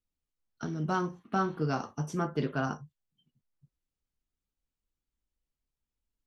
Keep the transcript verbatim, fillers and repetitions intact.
あのバン、バンクが集まってるから。